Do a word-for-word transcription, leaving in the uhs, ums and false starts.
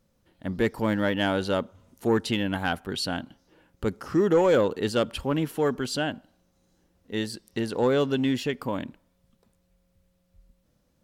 And Bitcoin right now is up fourteen point five percent. But crude oil is up twenty-four percent. Is is oil the new shitcoin?